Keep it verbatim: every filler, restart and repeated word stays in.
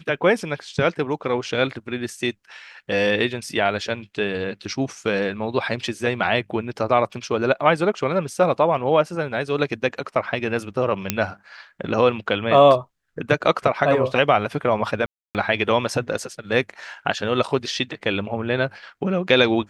ده كويس انك اشتغلت بروكر او اشتغلت في ريل استيت ايجنسي علشان ت- تشوف آه، الموضوع هيمشي ازاي معاك، وان انت هتعرف تمشي ولا لا. وعايز اقول لك شغلانه مش سهله طبعا، وهو اساسا انا عايز اقول لك اداك اكتر حاجه الناس بتهرب منها، اللي هو المكالمات. اه. اداك اكتر حاجه ايوه. متعبه على فكره، وما خدمش ولا حاجه. ده هو ما صدق اساسا لك عشان يقول لك خد الشيت ده كلمهم لنا، ولو جالك